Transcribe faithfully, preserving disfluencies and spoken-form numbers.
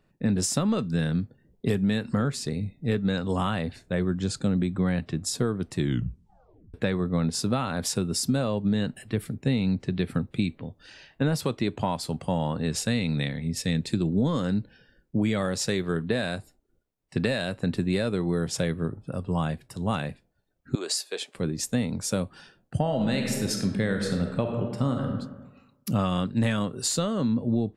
And to some of them, it meant mercy. It meant life. They were just going to be granted servitude. They were going to survive. So the smell meant a different thing to different people. And that's what the Apostle Paul is saying there. He's saying to the one, we are a savor of death to death, and to the other, we're a savor of life to life. Who is sufficient for these things? So Paul makes this comparison a couple of times. Uh, now, some will